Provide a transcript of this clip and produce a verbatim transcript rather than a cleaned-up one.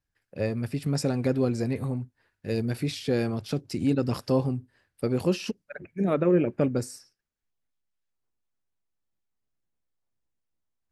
آآ ما فيش مثلًا جدول زانقهم، آآ ما فيش ماتشات تقيلة ضاغطاهم، فبيخشوا مركّزين على دوري الأبطال بس.